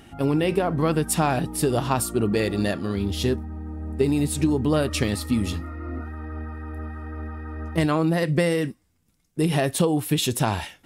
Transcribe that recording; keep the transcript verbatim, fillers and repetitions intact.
And when they got Brother Ty to the hospital bed in that Marine ship, they needed to do a blood transfusion. And on that bed, they had told Fisher Ty,